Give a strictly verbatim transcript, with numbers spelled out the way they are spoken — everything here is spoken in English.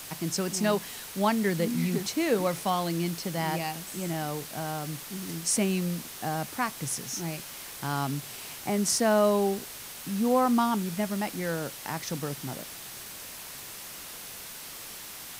And so it's yeah. no wonder that you too are falling into that, yes. you know, um, mm-hmm. same uh, practices. Right. Um, and so your mom, you've never met your actual birth mother.